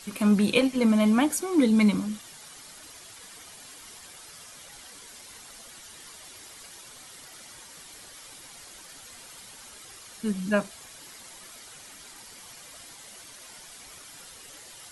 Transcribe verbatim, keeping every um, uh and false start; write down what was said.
كان بيقل من الماكسيموم للمينيموم. بالظبط.